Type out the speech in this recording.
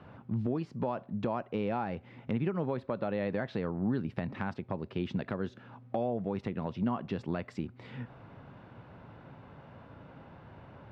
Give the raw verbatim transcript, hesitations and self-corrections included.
voicebot dot A I. And if you don't know voicebot dot A I, they're actually a really fantastic publication that covers all voice technology, not just Lexi.